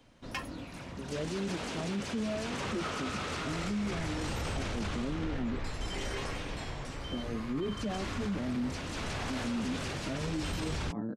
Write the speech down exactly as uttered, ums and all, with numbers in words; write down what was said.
Ready to come to our assistance even now at the very end. So reach out to them and expose your heart.